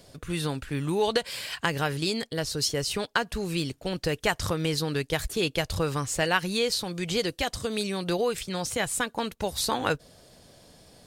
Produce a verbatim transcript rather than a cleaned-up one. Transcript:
De plus en plus lourde. À Gravelines, l'association Atouville compte quatre maisons de quartier et quatre-vingts salariés. Son budget de quatre millions d'euros est financé à cinquante pour cent